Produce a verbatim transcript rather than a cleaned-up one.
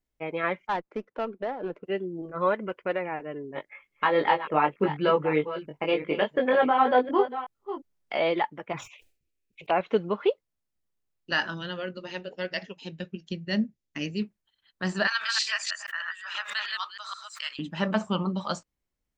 يعني عارفة على التيك توك ده أنا طول النهار بتفرج على ال... على الأكل وعلى الفود بلوجرز والحاجات دي، بس إن أنا بقعد أطبخ آه لا بكسل. انت عارفة تطبخي؟ لا هو انا برضو بحب اتفرج اكل وبحب اكل جدا عادي. بس بقى انا مش انا مش بحب المطبخ، يعني مش بحب ادخل المطبخ اصلا.